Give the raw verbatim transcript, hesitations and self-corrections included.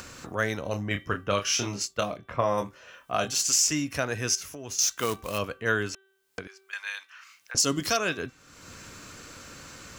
rain on me productions dot com, uh, just to see kind of his full scope of areas that he's been in. And so we kind of